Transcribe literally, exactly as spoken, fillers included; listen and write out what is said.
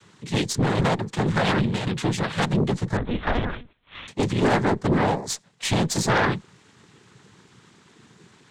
If you have open holes, chances are